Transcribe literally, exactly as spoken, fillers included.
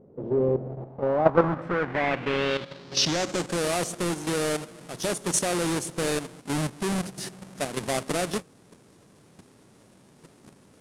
Avem ceva de... Și iată că astăzi această sală este un punct care va atrage